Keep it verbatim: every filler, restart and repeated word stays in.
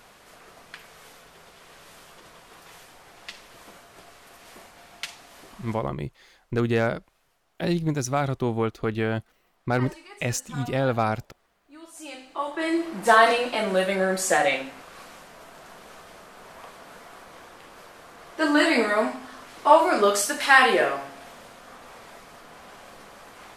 valami. De ugye egyébként ez várható volt, hogy mármint ezt így elvárt. You'll see an open dining and living room setting. The living room overlooks the patio.